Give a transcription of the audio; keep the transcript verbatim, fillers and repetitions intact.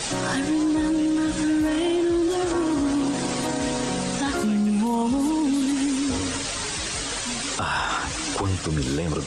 I remember the rain on the road that morning. Ah, quanto mi lembro